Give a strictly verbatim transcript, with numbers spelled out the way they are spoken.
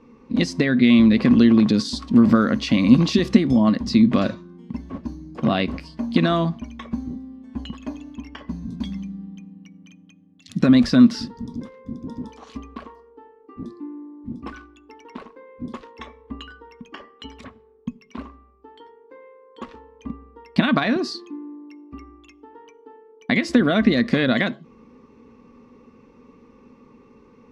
It's their game. They could literally just revert a change if they wanted to, but like, you know, if that makes sense. Can I buy this? I guess theoretically I could. I got